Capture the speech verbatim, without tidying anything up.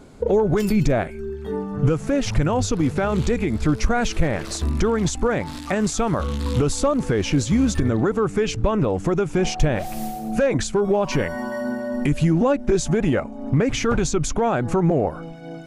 or windy day. The fish can also be found digging through trash cans during spring and summer. The sunfish is used in the river fish bundle for the fish tank. Thanks for watching. If you liked this video, make sure to subscribe for more.